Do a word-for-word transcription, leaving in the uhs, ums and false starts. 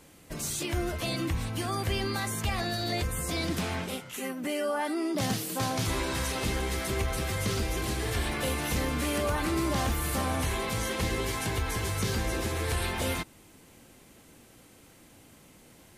Shooting, you'll be my skeleton. It could be wonderful. It could be wonderful. It